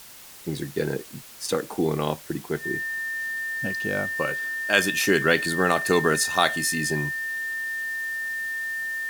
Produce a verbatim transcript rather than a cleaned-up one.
things are gonna start cooling off pretty quickly. Heck yeah. But as it should, right? Because we're in October, it's hockey season.